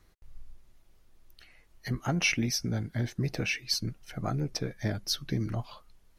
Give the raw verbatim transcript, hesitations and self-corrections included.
Im anschließenden Elfmeterschießen verwandelte er zudem noch.